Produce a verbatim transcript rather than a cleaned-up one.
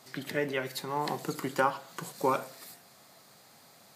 Je expliquerai directement un peu plus tard pourquoi.